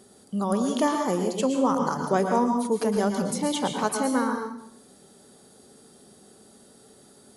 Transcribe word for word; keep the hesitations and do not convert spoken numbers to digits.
我依家喺中環蘭桂坊，附近有停車場泊車嗎？